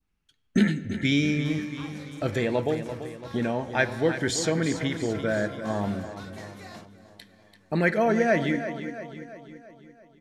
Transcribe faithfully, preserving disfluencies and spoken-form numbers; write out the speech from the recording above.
Being available, you know, I've worked with so many people that um, I'm like, oh yeah, you